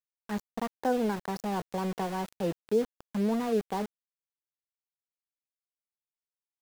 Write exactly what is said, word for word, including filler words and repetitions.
Es tracta d'una casa de planta baixa i pis amb un habitatge